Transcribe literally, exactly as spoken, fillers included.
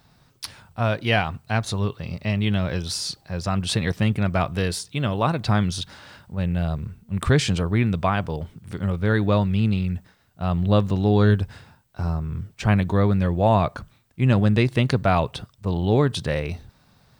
Uh, yeah, absolutely. And you know, as as I'm just sitting here thinking about this, you know, a lot of times when um, when Christians are reading the Bible, you know, very well-meaning, um, love the Lord, um, trying to grow in their walk, you know, when they think about the Lord's Day,